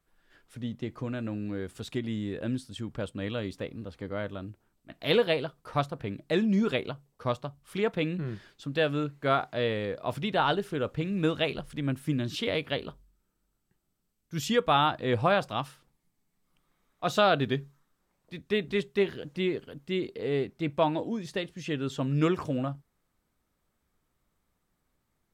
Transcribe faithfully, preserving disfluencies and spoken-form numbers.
fordi det kun er nogle øh, forskellige administrative personaler i staten, der skal gøre et eller andet. Men alle regler koster penge. Alle nye regler koster flere penge, mm. som derved gør, øh, og fordi der aldrig flytter penge med regler, fordi man finansierer ikke regler. Du siger bare øh, højere straf, og så er det det. Det, det, det, det, det, det, øh, det bonger ud i statsbudgettet som nul kroner.